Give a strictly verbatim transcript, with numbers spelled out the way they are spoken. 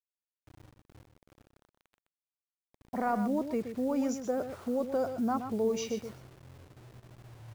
Работы поезда, фото на площадь.